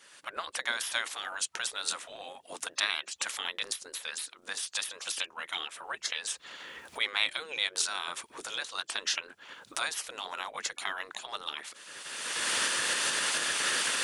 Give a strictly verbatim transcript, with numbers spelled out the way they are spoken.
but not to go so far as prisoners of war or the dead to find instances of this disinterested regard for riches, we may only observe with a little attention those phenomena which occur in common life.